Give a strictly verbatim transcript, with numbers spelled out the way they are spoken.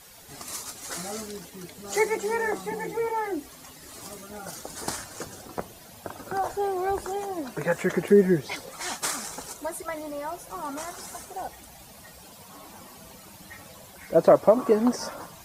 Trick-or-treaters! Trick-or-treaters! Real soon, real soon! We got trick-or-treaters! Want to see my new nails? Oh man, I just fucked it up. That's our pumpkins.